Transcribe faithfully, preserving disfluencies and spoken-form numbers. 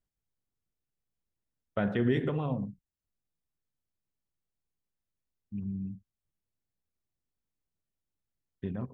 Bà chưa biết đúng không? Ừ. Thì nó